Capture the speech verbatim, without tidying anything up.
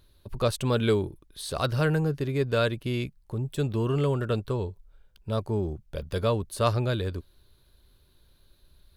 కస్టమర్లు సాధారణంగా తిరిగే దారికి కొంచెం దూరంలో ఉండటంతో నాకు పెద్దగా ఉత్సాహంగా లేదు.